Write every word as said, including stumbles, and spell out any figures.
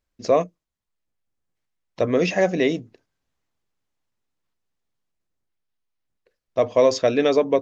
صح. طب ما فيش حاجة في العيد؟ طب خلاص خلينا اظبط